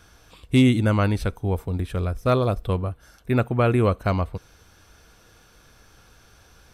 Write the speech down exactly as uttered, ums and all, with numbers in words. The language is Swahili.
Hii inamaanisha kuwa fundisho la sala la toba linakubaliwa kama fundisho